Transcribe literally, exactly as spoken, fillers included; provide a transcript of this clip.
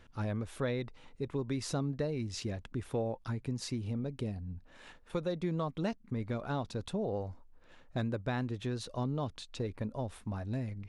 I am afraid it will be some days yet before I can see him again, for they do not let me go out at all, and the bandages are not taken off my leg.